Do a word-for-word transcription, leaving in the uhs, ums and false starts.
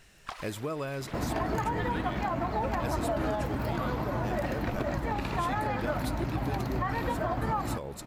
as well as a spiritual medium. As a spiritual medium, she conducts individual spiritual consults